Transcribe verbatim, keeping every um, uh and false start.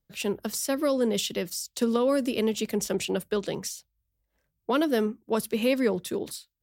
of several initiatives to lower the energy consumption of buildings. One of them was behavioral tools,